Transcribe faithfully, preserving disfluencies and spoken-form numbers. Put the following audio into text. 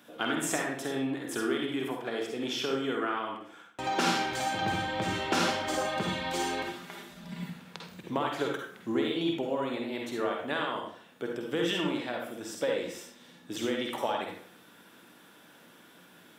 I'm in Sandton. It's a really beautiful place. Let me show you around. It might look really boring and empty right now, but the vision we have for the space is really quite